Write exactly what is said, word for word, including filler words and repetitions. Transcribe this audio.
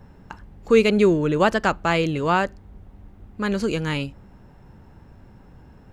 คุยกันอยู่หรือว่าจะกลับไปหรือว่ามันรู้สึกยังไง